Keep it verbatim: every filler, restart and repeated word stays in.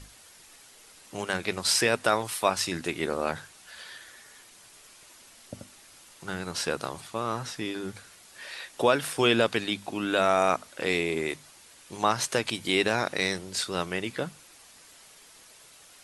Una que no sea tan fácil te quiero dar. Una que no sea tan fácil. ¿Cuál fue la película eh, más taquillera en Sudamérica?